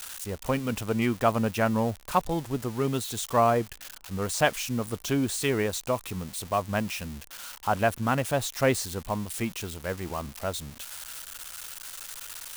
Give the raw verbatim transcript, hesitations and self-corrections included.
The appointment of a new Governor-General, coupled with the rumours described, and the reception of the two serious documents above mentioned, had left manifest traces upon the features of everyone present.